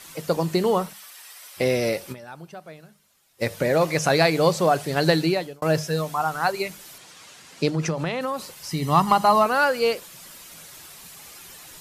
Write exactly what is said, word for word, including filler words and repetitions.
esto continúa. Eh, me da mucha pena. Espero que salga airoso al final del día. Yo no le deseo mal a nadie. Y mucho menos, si no has matado a nadie,